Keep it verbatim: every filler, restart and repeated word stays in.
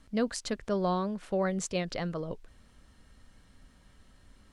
Noakes took the long, foreign-stamped envelope.